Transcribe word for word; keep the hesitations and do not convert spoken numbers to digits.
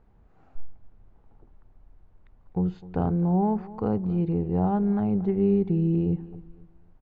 установка деревянной двери